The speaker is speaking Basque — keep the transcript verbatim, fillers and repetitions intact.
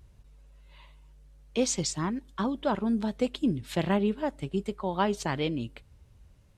Ez esan auto arrunt batekin Ferrari bat egiteko gai zarenik.